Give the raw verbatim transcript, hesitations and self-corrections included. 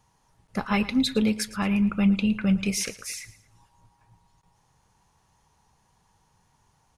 The items will expire in twenty twenty-six.